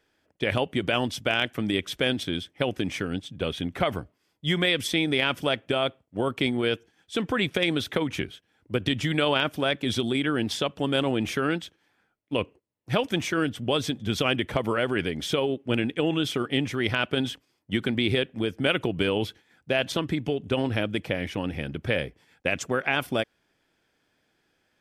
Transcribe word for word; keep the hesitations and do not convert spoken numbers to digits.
to help you bounce back from the expenses health insurance doesn't cover. You may have seen the Aflac Duck working with some pretty famous coaches, but did you know Aflac is a leader in supplemental insurance? Look, health insurance wasn't designed to cover everything, so when an illness or injury happens, you can be hit with medical bills that some people don't have the cash on hand to pay. That's where Aflac